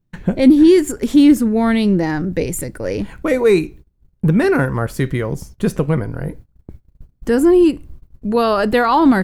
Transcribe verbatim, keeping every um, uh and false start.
And he's he's warning them, basically. Wait, wait. The men aren't marsupials. Just the women, right? Doesn't he... Well, they're all marsupials.